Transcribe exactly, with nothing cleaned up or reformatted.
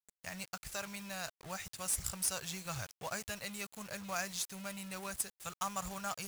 يعني أكثر من واحد فاصلة خمسة جيجا هرتز. وأيضا أن يكون المعالج ثماني نواة، فالأمر هنا